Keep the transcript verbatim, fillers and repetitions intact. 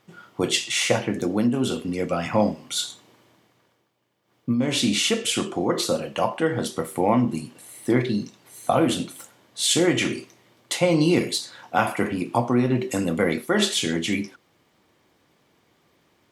which shattered the windows of nearby homes. Mercy Ships reports that a doctor has performed the thirty thousandth surgery ten years after he operated in the very first surgery